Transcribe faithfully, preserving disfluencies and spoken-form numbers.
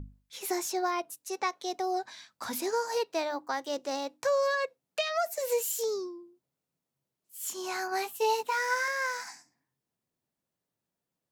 日差しは父だけど、風が吹いてるおかげで、とっても涼しい。幸せだ。